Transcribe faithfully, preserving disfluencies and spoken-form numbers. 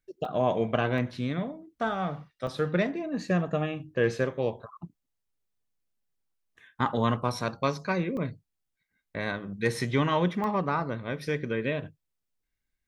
Tá, ó, o Bragantino tá, tá surpreendendo esse ano também. Terceiro colocado. Ah, o ano passado quase caiu, ué. É, decidiu na última rodada. Vai pra você que doideira.